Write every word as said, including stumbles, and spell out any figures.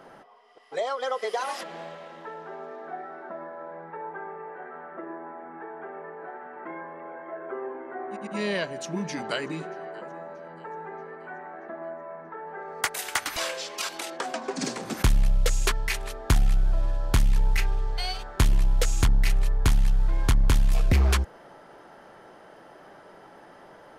แล้วแล้วเราเตะยาวไหมYeah, it's Wuju, baby.